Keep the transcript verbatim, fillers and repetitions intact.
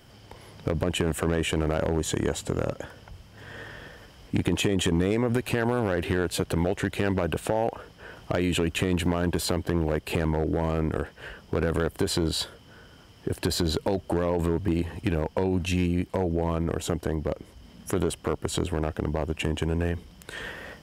a bunch of information, and I always say yes to that. You can change the name of the camera. Right here it's set to Multicam by default. I usually change mine to something like Camo one or whatever. If this is if this is Oak Grove, it'll be, you know, O G oh one or something, but for this purposes we're not going to bother changing the name.